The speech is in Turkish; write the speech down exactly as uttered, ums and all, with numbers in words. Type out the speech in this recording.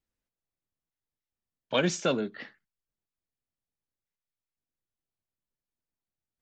Baristalık.